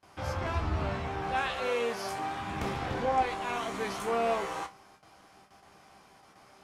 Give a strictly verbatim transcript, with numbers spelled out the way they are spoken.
That is quite out of this world.